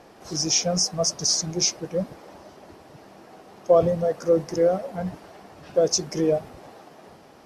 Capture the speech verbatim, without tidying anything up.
Physicians must distinguish between polymicrogyria and pachygyria.